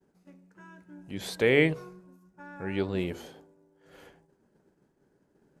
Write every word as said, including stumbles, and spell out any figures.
You stay or you leave?